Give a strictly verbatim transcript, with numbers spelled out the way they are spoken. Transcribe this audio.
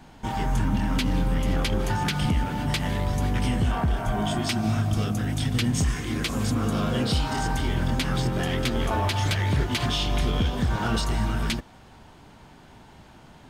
Understand